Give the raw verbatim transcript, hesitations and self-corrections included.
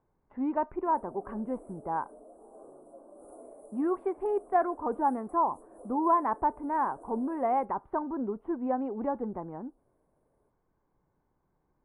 주의가 필요하다고 강조했습니다. 뉴욕시 세입자로 거주하면서 노후한 아파트나 건물 내의 납성분 노출 위험이 우려된다면